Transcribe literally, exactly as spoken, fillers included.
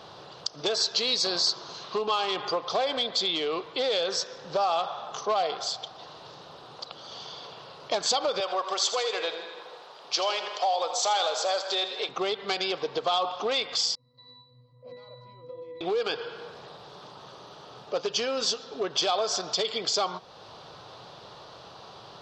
This Jesus, whom I am proclaiming to you, is the Christ." And some of them were persuaded and joined Paul and Silas, as did a great many of the devout Greeks, and not a few of the leading women. But the Jews were jealous, and taking some